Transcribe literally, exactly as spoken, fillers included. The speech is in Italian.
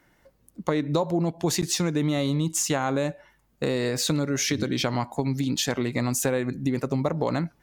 Poi dopo un'opposizione dei miei iniziale eh, sono riuscito diciamo a convincerli che non sarei diventato un barbone